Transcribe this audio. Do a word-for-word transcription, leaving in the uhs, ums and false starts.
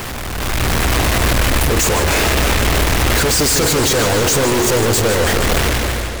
Which one? This is Kitchen Channel. Which one do you think is better?